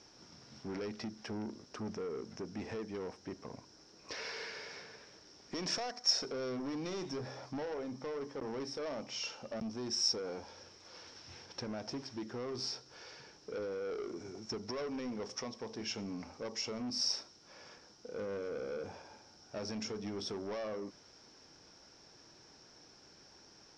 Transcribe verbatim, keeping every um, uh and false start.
related to, to the, the behavior of people. In fact, uh, we need more empirical research on these uh, thematics because uh, the broadening of transportation options uh, has introduced a world